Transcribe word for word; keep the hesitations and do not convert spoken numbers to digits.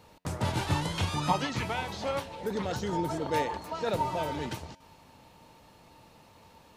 Are these your bags, sir? Look at my shoes and look at my bag. Shut up and follow me.